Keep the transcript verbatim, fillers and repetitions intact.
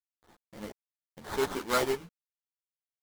and it insert it right in.